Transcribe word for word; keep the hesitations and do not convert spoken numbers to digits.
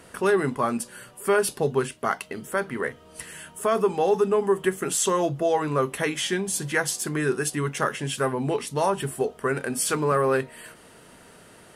clearing plans first published back in February. Furthermore, the number of different soil boring locations suggests to me that this new attraction should have a much larger footprint, and similarly